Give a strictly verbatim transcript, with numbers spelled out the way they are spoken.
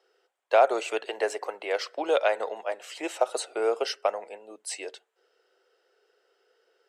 Dadurch wird in der Sekundärspule eine um ein Vielfaches höhere Spannung induziert.